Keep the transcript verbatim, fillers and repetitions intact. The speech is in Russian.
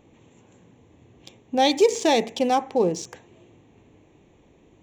найди сайт кинопоиск